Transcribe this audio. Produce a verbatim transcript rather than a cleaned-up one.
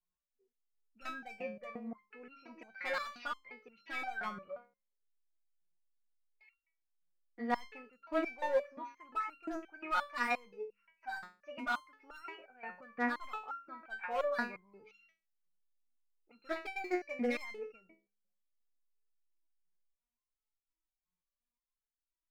جامدة جدا وما تطوليش، انت متخيلة على الشط انت مش شايلة الرملة، لكن تدخلي جوه في نص البحر كده تكوني واقفة عادي، فتيجي بقى تطلعي. كنت هغرق اصلا فالحوار ما عجبنيش. انت رحتي فين اسكندرية قبل كده؟